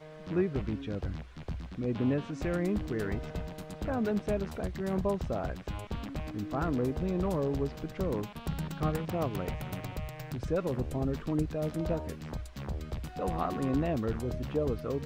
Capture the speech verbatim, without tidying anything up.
leave of each other, made the necessary inquiries, found them satisfactory on both sides, and finally Leonora was betrothed to Conterzavle, who settled upon her twenty thousand ducats. So hotly enamored was the jealous